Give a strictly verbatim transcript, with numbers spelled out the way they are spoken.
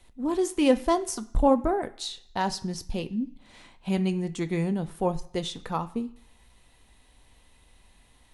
"What is the offence of poor Birch?" asked Miss Peyton, handing the dragoon a fourth dish of coffee.